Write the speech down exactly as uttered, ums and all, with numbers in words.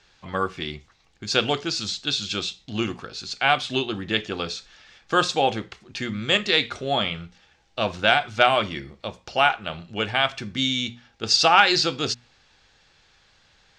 Murphy, who said, look, this is this is just ludicrous. It's absolutely ridiculous. First of all, to to mint a coin of that value of platinum would have to be the size of the